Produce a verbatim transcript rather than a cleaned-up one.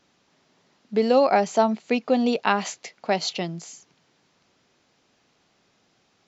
Below are some frequently asked questions.